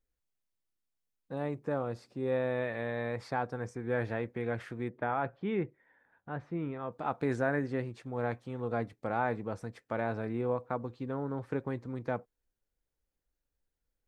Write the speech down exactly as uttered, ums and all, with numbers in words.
É, então, acho que é, é chato, né, você viajar e pegar chuva e tal. Aqui, assim, ó, apesar, né, de a gente morar aqui em lugar de praia, de bastante praias ali, eu acabo que não, não frequento muita